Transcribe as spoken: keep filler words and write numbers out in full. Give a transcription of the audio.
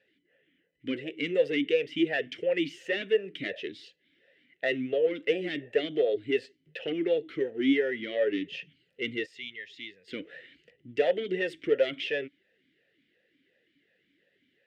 But in those eight games, he had twenty-seven catches, and more. They had double his total career yardage in his senior season. So, doubled his production.